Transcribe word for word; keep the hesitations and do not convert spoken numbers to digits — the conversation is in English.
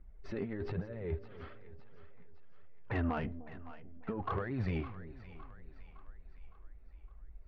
sit here today and like go crazy